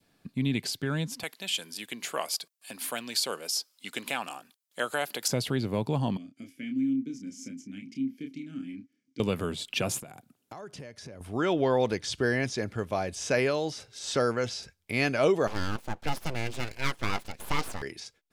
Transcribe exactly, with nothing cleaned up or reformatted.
You need experienced technicians you can trust and friendly service you can count on. Aircraft Accessories of Oklahoma, a family-owned business since nineteen fifty-nine, delivers just that. Our techs have real-world experience and provide sales, service, and overhaul for custom-engine aircraft accessories.